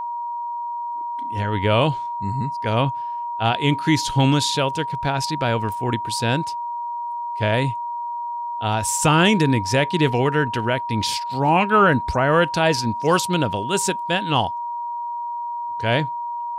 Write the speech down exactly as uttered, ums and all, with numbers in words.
There we go. Mm-hmm. Let's go. Uh, increased homeless shelter capacity by over forty percent. Okay. Uh, signed an executive order directing stronger and prioritized enforcement of illicit fentanyl. Okay.